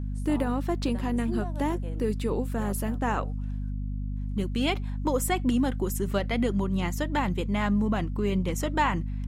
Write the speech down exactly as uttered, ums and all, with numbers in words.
từ đó phát triển khả năng hợp tác, tự chủ và sáng tạo. Được biết, bộ sách Bí mật của sự vật đã được một nhà xuất bản Việt Nam mua bản quyền để xuất bản.